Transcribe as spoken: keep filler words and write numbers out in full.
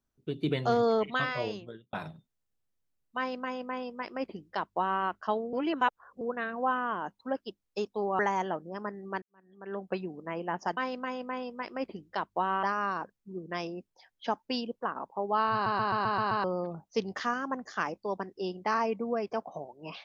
ที่ที่เป็นเออไม่ข้าวโตด้วยหรือเปล่าไม่ไม่ไม่ไม่ไม่ถึงกับว่าเขาเรียกรับรู้นะว่าธุรกิจไอตัวแบรนด์เหล่านี้มันมันมันมันลงไปอยู่ใน Lazada ไม่ไม่ไม่ไม่ไม่ถึงกับว่าอยู่ใน Shopee หรือเปล่าเพราะว่าเออสินค้ามันขายตัวมันเองได้ด้วยเจ้าของไง